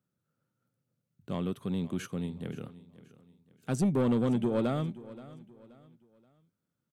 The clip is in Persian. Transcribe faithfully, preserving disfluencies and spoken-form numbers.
دانلود کنین، گوش کنین، نمیدونم. از این بانوان دو عالم